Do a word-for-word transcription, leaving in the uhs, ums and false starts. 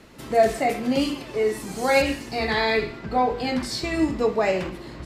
The technique is great, and I go into the wave.